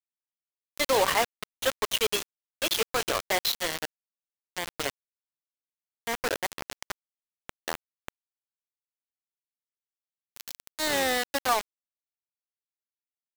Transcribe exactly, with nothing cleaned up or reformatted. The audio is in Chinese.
这个我还真不确定，也许会有，但是嗯，对，应该会有，但是是这种